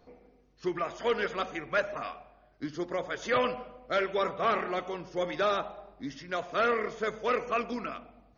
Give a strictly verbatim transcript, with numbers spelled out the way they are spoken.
Su blasón es la firmeza y su profesión el guardarla con suavidad y sin hacerse fuerza alguna.